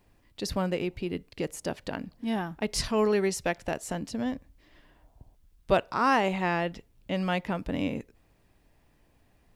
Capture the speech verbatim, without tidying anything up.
just wanted the A P to get stuff done. Yeah. I totally respect that sentiment. But I had in my company